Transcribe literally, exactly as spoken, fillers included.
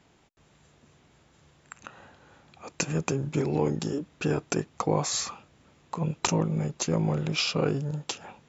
ответы биология пятый класс контрольная тема лишайники